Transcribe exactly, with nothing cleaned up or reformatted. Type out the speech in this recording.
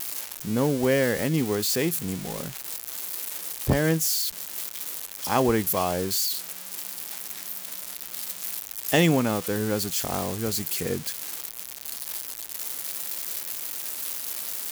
Nowhere, anywhere safe anymore. Parents, I would advise anyone out there who has a child, who has a kid,